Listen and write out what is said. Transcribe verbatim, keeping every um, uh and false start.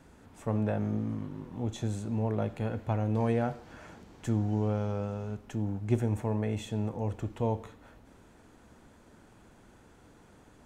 from them, which is more like a paranoia to, uh, to give information or to talk